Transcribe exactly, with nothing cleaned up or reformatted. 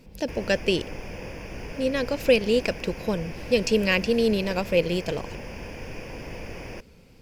แต่ปกตินี่นาก็เฟรนลี่กับทุกคนอย่างทีมงานที่นี่นี่นาก็เฟรนลี่ตลอด